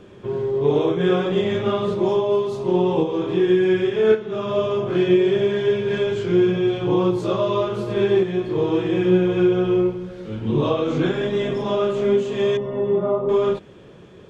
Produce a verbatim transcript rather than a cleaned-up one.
Помяни нас, Господи, егда придешь во царстве Твоем, блажени плачущие.